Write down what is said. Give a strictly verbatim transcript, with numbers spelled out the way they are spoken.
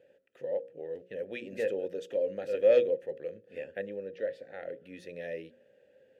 crop or a you know wheat in yeah. store that's got a massive ergot problem, yeah. and you want to dress it out using a